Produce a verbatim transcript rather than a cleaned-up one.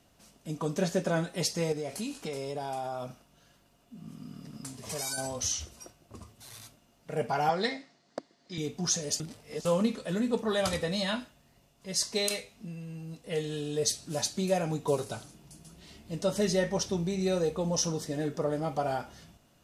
encontré este, este de aquí, que era, dijéramos, reparable, y puse esto. Lo único, el único problema que tenía es que el, la espiga era muy corta. Entonces ya he puesto un vídeo de cómo solucioné el problema para